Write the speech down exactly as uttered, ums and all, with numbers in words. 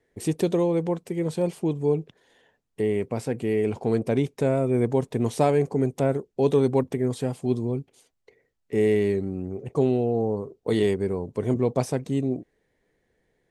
existe otro deporte que no sea el fútbol. Eh, pasa que los comentaristas de deporte no saben comentar otro deporte que no sea fútbol. Em, es como, oye, pero por ejemplo, pasa aquí.